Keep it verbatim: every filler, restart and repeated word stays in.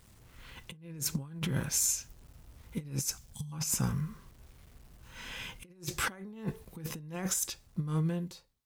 And it is wondrous. It is awesome. It is pregnant with the next moment